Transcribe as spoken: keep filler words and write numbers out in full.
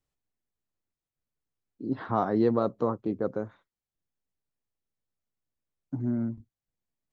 हाँ, ये बात तो हकीकत है। हम्म।